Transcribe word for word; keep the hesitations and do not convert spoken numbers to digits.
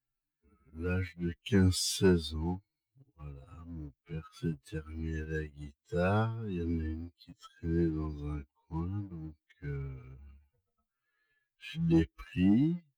l'âge de quinze seize ans, voilà, mon père s'était remis à la guitare, il y en a une qui traînait dans un coin, donc euh, je l'ai pris,